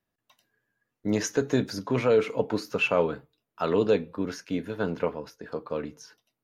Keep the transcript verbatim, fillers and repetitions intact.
"Niestety wzgórza już opustoszały, a ludek górski wywędrował z tych okolic."